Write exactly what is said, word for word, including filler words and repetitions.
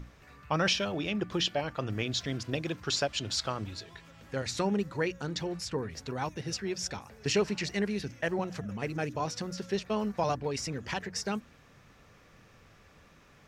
On our show, we aim to push back on the mainstream's negative perception of ska music. There are so many great untold stories throughout the history of ska. The show features interviews with everyone from the Mighty Mighty Boss Tones to Fishbone, Fall Out Boy singer Patrick Stump,